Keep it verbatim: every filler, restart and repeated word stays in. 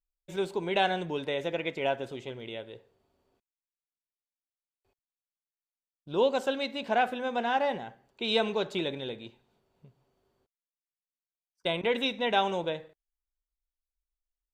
इसलिए उसको मिड आनंद बोलते हैं, ऐसा करके चिढ़ाते सोशल मीडिया पे। लोग असल में इतनी खराब फिल्में बना रहे हैं ना कि ये हमको अच्छी लगने लगी। स्टैंडर्ड्स ही इतने डाउन हो गए।